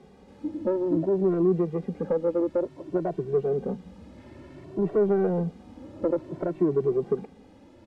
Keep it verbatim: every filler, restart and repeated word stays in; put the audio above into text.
Głównie ludzie, dzieci przychodzą, żeby to zobaczyć zwierzęta. Myślę, że po prostu straciłyby dużo córki.